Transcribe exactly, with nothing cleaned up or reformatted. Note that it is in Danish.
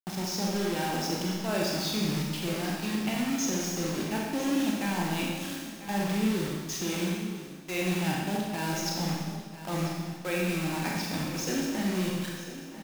Og så ved jeg også, at du højst sandsynligt kender en anden selvstændig, der både har gavn af at lytte til denne her podcast om, om branding og aktion for selvstændige,